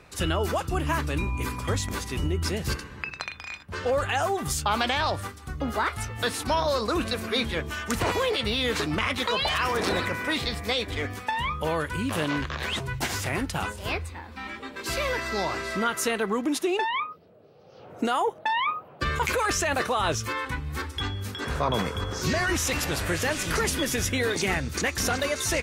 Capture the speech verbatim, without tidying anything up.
To know what would happen if Christmas didn't exist. Or elves. I'm an elf. What? A small, elusive creature with pointed ears and magical powers and a capricious nature. Or even Santa. Santa? Santa Claus. Not Santa Rubenstein? No? Of course Santa Claus. Follow me. Merry Sixmas presents Christmas is Here Again, next Sunday at six.